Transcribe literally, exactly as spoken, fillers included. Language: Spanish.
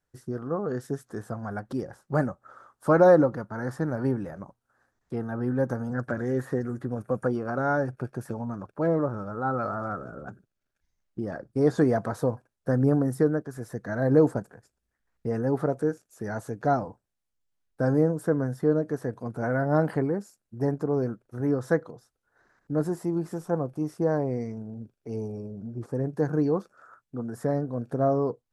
decirlo, es este San Malaquías. Bueno, fuera de lo que aparece en la Biblia, ¿no? Que en la Biblia también aparece el último papa llegará después que se unan los pueblos, la, la, la, la, la, la, la. Y ya, que eso ya pasó. También menciona que se secará el Éufrates, y el Éufrates se ha secado. También se menciona que se encontrarán ángeles dentro del río secos. No sé si viste esa noticia en, en diferentes ríos donde se han encontrado